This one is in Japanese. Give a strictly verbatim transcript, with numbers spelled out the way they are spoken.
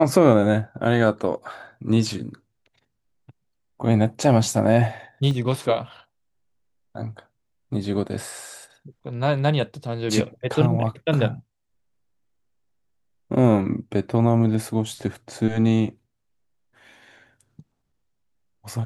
あ、そうだね。ありがとう。にじゅうごになっちゃいましたね。にじゅうごっすか。なんか、にじゅうごです。な、何やった誕生日実を。ベトナム行感わったんだよ。かん。うん、ベトナムで過ごして普通にお酒